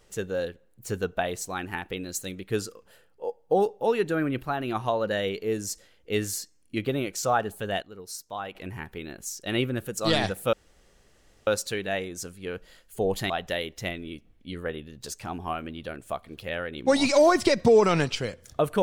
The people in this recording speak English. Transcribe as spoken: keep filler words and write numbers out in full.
to the to the baseline happiness thing, because all all you're doing when you're planning a holiday is is you're getting excited for that little spike in happiness. And even if it's only yeah. the first, first two days of your fourteen, by day ten, you, you're ready to just come home and you don't fucking care anymore. Well, you always get bored on a trip. Of course.